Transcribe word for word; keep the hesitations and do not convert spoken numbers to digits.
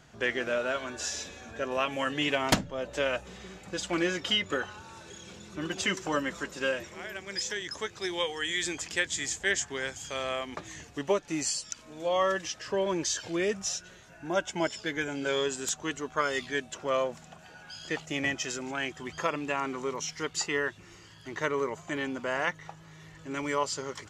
Bigger though, that one's got a lot more meat on it, but uh, this one is a keeper. Number two for me for today. Alright, I'm going to show you quickly what we're using to catch these fish with. Um, we bought these large trolling squids, much, much bigger than those. The squids were probably a good twelve, fifteen inches in length. We cut them down to little strips here and cut a little fin in the back. And then we also hook a